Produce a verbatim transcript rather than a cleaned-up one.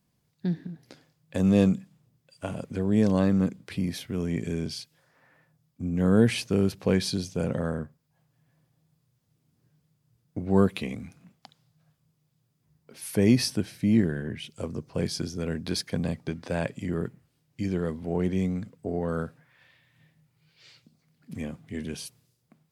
Mm-hmm. And then uh, the realignment piece really is nourish those places that are working. Face the fears of the places that are disconnected that you're either avoiding or, you know, you're just